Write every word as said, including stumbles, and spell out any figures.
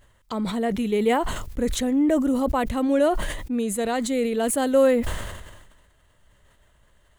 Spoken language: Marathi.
आम्हाला दिलेल्या प्रचंड गृहपाठामुळं मी जरा जेरीलाच आलोय.